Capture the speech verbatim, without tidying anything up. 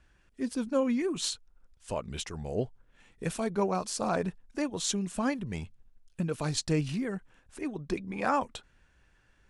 "It's of no use," thought Mister Mole. "If I go outside, they will soon find me, and if I stay here, they will dig me out."